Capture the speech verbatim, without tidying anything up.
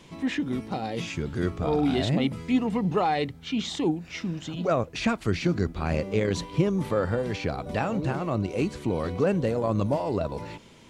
for Sugar Pie. Sugar Pie. Oh, yes, my beautiful bride. She's so choosy. Well, shop for Sugar Pie at Ayers Him for Her shop, downtown on the eighth floor, Glendale on the mall level.